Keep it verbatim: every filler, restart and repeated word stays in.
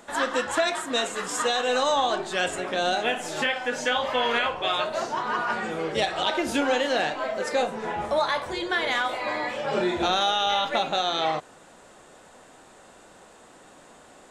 That's what the text message said at all, Jessica. Let's check the cell phone outbox. Yeah, I can zoom right into that. Let's go. Well, I cleaned mine out. Ah. Uh,